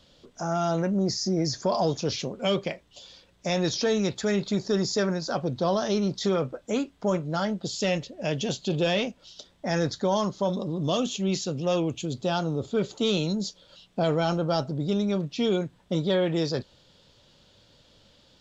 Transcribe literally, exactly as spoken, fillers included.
Uh, let me see. It's for ultra short. Okay. And it's trading at twenty-two thirty-seven. It's up one dollar eighty-two, up eight point nine percent uh, just today. And it's gone from the most recent low, which was down in the fifteens, around about the beginning of June. And here it is at